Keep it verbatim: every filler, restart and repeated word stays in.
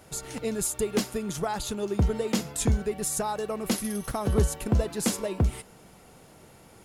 In a state of things rationally related to, they decided on a few Congress can legislate.